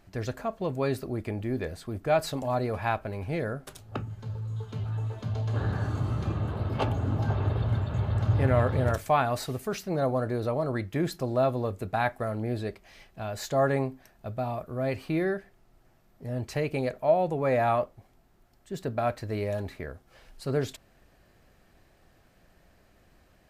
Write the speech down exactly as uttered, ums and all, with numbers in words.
There's a couple of ways that we can do this. We've got some audio happening here in our, in our file. So the first thing that I want to do is I want to reduce the level of the background music, uh, starting about right here and taking it all the way out just about to the end here. So there's